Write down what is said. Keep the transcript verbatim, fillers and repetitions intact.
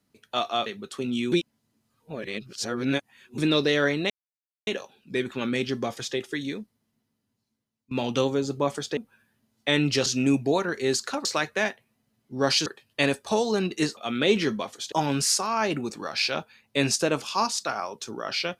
uh, uh, between you oh, they serving that. Even though they are in NATO, they become a major buffer state for you. Moldova is a buffer state, and just new border is covered like that. Russia, and if Poland is a major buffer state on side with Russia instead of hostile to Russia,